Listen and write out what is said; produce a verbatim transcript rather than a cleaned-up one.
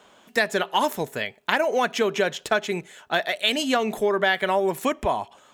That's an awful thing. I don't want Joe Judge touching uh, any young quarterback in all of football.